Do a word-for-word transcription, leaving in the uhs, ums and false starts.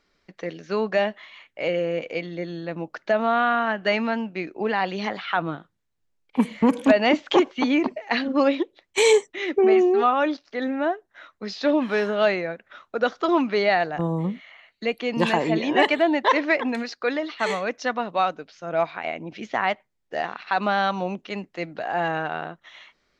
الزوجة آه، اللي المجتمع دايما بيقول عليها الحما. فناس كتير أول ما يسمعوا الكلمة وشهم بيتغير وضغطهم بيعلى. اه، دي لكن خلينا حقيقة. كده نتفق ان مش كل الحموات شبه بعض بصراحة. يعني في ساعات حما ممكن تبقى